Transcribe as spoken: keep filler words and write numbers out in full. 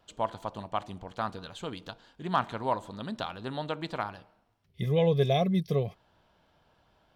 Lo sport ha fatto una parte importante della sua vita, rimarca il ruolo fondamentale del mondo arbitrale. Il ruolo dell'arbitro